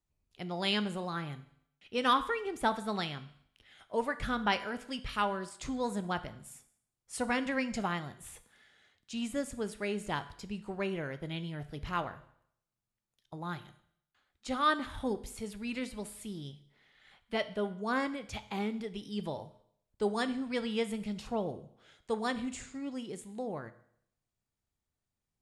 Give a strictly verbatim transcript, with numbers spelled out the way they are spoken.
and the lamb is a lion. In offering himself as a lamb, overcome by earthly powers, tools, and weapons, surrendering to violence, Jesus was raised up to be greater than any earthly power, a lion. John hopes his readers will see that the one to end the evil, the one who really is in control, the one who truly is Lord,